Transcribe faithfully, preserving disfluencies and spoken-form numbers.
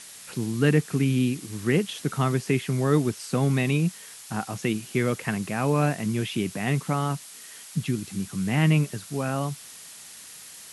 politically rich the conversation were with so many. Uh, I'll say Hiro Kanagawa and Yoshie Bancroft, Julie Tomiko Manning as well.